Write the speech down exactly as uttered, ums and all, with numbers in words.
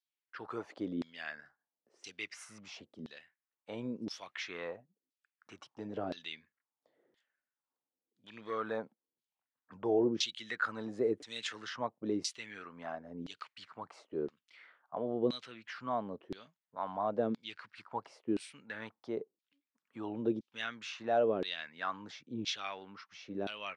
Çok öfkeliyim yani. Sebepsiz bir şekilde. En ufak şeye tetiklenir haldeyim. Bunu böyle doğru bir şekilde kanalize etmeye çalışmak bile istemiyorum yani. Hani yakıp yıkmak istiyorum. Ama bu bana tabii ki şunu anlatıyor. Lan madem yakıp yıkmak istiyorsun, demek ki yolunda gitmeyen bir şeyler var yani. Yanlış inşa olmuş bir şeyler var